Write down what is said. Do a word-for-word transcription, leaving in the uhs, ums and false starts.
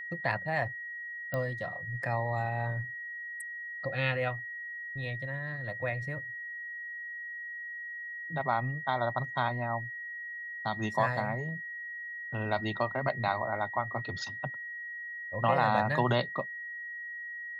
Phức tạp thế à? Tôi chọn câu à, câu A đi không? Nghe cho nó lạc quan xíu. Đáp án A là đáp án sai nha ông. Làm gì có Sai. cái ừ, làm gì có cái bệnh nào gọi là lạc quan có kiểm soát. Ủa, nó cái này là bệnh là á. câu D câu,